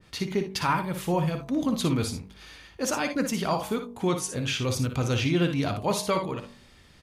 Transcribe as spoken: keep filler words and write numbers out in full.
Ticket Tage vorher buchen zu müssen. Es eignet sich auch für kurzentschlossene Passagiere, die ab Rostock oder